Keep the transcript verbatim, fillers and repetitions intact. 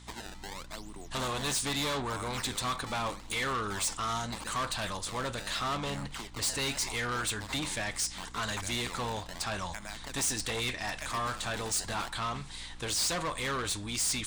Hello, in this video we're going to talk about errors on car titles. What are the common mistakes, errors, or defects on a vehicle title? This is Dave at car titles dot com. There's several errors we see